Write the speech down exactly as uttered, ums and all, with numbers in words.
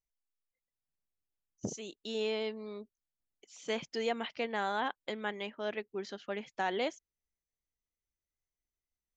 Sí, y em, se estudia más que nada el manejo de recursos forestales.